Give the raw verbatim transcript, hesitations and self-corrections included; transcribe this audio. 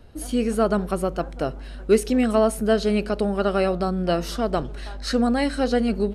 сегіз адам қаза тапты. Өскемен қаласында және Катонқарағай ауданында үш адам, Шемонаиха және